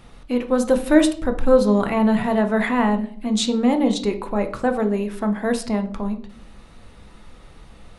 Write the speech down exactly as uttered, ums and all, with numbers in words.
It was the first proposal Anna had ever had, and she managed it quite cleverly from her standpoint.